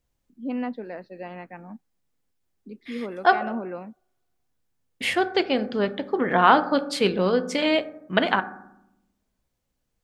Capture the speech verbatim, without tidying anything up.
ঘেন্না চলে আসে, জানি না কেন, যে কি হলো, কেন আব- হলো। সত্যি কিন্তু একটা খুব রাগ হচ্ছিল যে মানে